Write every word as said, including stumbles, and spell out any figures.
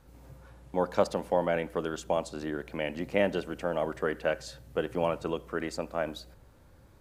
more custom formatting for the responses to your commands. You can just return arbitrary text, but if you want it to look pretty, sometimes